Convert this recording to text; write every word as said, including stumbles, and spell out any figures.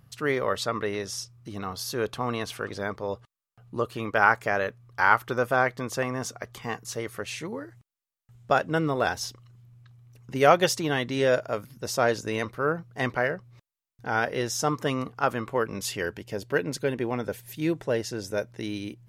history, or somebody is, you know, Suetonius, for example, looking back at it after the fact and saying this, I can't say for sure. But nonetheless, the Augustine idea of the size of the emperor empire uh, is something of importance here, because Britain's going to be one of the few places that the